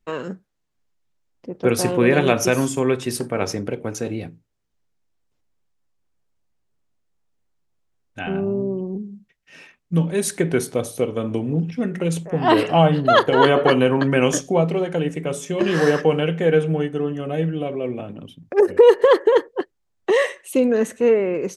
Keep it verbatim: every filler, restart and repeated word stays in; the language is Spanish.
Ah, te Pero si toca algo pudieras más lanzar un difícil. solo hechizo para siempre, ¿cuál sería? Ah, Mm. no, es que te estás tardando mucho en responder. Ay, no, te voy a poner un menos cuatro de calificación y voy a poner que eres muy gruñona y bla, bla, bla. No sé. Sí, no es que